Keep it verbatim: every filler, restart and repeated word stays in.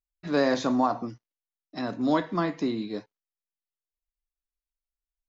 wêze moatten en it muoit my tige.